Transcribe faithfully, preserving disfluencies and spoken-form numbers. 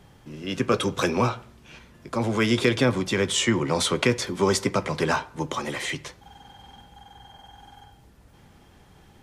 Il était pas tout près de moi. Et quand vous voyez quelqu'un vous tirer dessus au lance-roquette, vous restez pas planté là, vous prenez la fuite.